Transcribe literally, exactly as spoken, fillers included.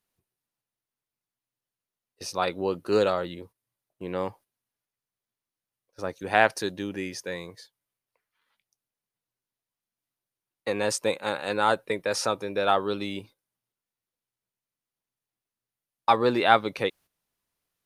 It's like, what good are you? You know? It's like you have to do these things. And that's thing and I think that's something that I really I really advocate